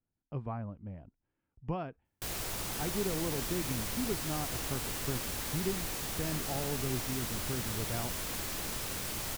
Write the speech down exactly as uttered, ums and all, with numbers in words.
a violent man. But I did a little digging. He was not a perfect prisoner. He didn't spend all of those years in prison without